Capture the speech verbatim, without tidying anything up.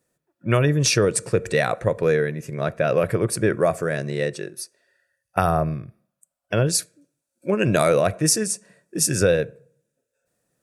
not even sure it's clipped out properly or anything like that. Like it looks a bit rough around the edges. Um, and I just want to know, like this is, this is a,